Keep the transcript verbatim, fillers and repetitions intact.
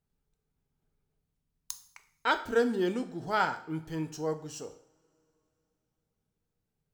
Apra mienu gu hɔ a mpentoa gu so.